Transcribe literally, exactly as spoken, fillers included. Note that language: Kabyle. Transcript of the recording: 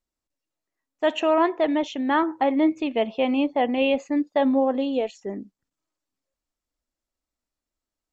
D taččurant am acemma, allen d tiberkanin terna-asent tamuɣli yersen.